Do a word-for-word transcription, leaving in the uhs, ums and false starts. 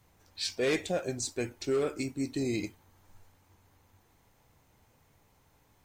Später Inspekteur ebd.